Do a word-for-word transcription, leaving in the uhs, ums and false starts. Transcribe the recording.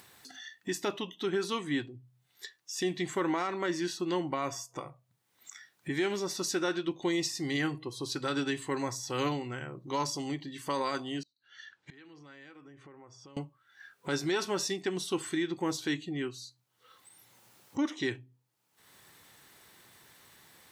Está tudo resolvido. Sinto informar, mas isso não basta. Vivemos a sociedade do conhecimento, a sociedade da informação, né? Gostam muito de falar nisso. Vivemos na era da informação, mas mesmo assim temos sofrido com as fake news. Por quê?